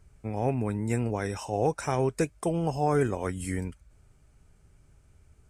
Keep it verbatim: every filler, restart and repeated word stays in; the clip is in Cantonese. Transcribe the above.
我們認為可靠的公開來源